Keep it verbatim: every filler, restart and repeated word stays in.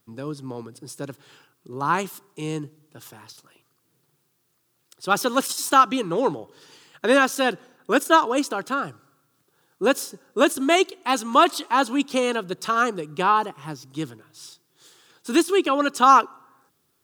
in those moments instead of life in the fast lane. So I said, let's just stop being normal. And then I said, let's not waste our time. Let's, let's make as much as we can of the time that God has given us. So this week I want to talk